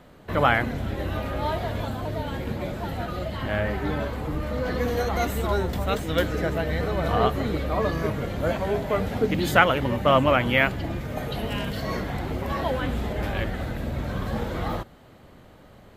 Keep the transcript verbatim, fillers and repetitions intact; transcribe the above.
Các bạn đây. Đó. Chính xác là cái mực tôm các bạn nha.